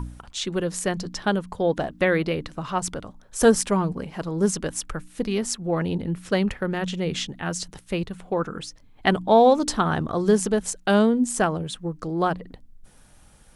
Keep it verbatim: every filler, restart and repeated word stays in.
She would have sent a ton of coal that very day to the hospital. So strongly had Elizabeth's perfidious warning inflamed her imagination as to the fate of hoarders. And all the time Elizabeth's own cellars were glutted.